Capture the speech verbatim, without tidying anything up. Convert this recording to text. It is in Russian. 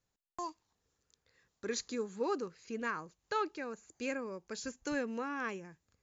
прыжки в воду финал токио с первого по шестое мая